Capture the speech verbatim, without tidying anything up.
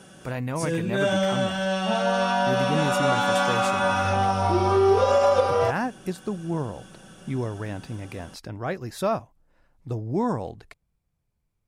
But I know I could never become that. You're beginning to see my frustration. That is the world you are ranting against, and rightly so. The world